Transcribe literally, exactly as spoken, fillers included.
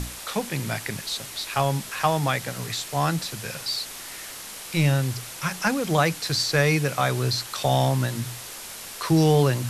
coping mechanisms. How am, how am I going to respond to this? And I, I would like to say that I was calm and cool and